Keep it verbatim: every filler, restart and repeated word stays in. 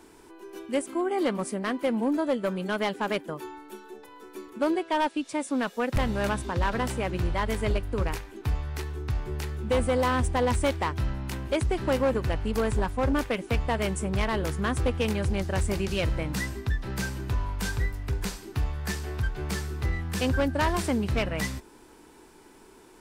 Descubre el emocionante mundo del dominó de alfabeto, donde cada ficha es una puerta a nuevas palabras y habilidades de lectura. Desde la A hasta la Z, este juego educativo es la forma perfecta de enseñar a los más pequeños mientras se divierten. Encuéntralas en Miferre.